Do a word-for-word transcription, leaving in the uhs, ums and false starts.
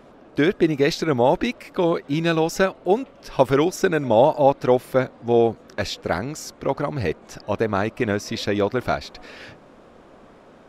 Dort bin ich gestern am Abend reinhören und habe draussen einen Mann angetroffen, der ein strenges Programm hat an dem eidgenössischen Jodlerfest.